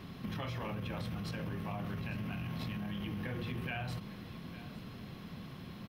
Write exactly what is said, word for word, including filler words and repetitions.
truss rod adjustments every five or ten minutes. You know, you go too fast,